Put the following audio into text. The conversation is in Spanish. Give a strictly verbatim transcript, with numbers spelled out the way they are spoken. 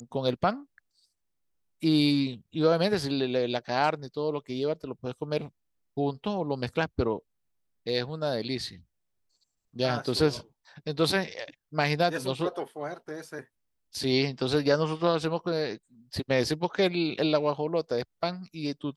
con el pan. Y, y obviamente si le- le- la carne y todo lo que lleva te lo puedes comer juntos o lo mezclas, pero es una delicia. Ya, Ah, entonces, su- entonces, eh, y imagínate, es un nosotros, plato fuerte ese. sí, entonces ya nosotros hacemos que, si me decimos que el, el, la guajolota es pan y tú